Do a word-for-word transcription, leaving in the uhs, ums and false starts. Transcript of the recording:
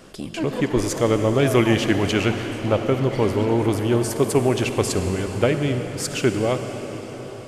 Środki pozyskane na najzdolniejszej młodzieży na pewno pozwolą rozwijać to, co młodzież pasjonuje. Dajmy im skrzydła,